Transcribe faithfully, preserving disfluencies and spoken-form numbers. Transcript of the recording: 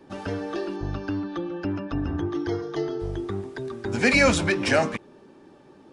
The video is a bit jumpy.